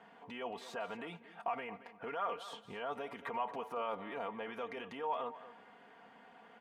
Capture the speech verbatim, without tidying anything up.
deal was seventy. I mean, who knows? You know, they could come up with, uh, you know, maybe they'll get a deal on.